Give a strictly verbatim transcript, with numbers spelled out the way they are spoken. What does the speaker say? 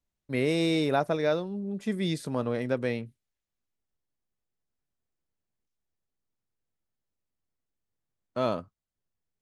Mei, lá, tá ligado? Eu Não tive isso, mano, ainda bem. Ah.